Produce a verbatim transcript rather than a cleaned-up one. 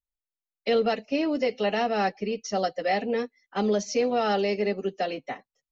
El barquer ho declarava a crits a la taverna amb la seua alegre brutalitat.